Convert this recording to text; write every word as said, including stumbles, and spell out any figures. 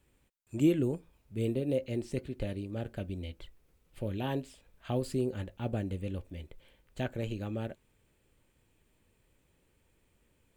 Ngilu bende ne en Secretary mar Cabinet for Lands, Housing and Urban Development chakre higa mar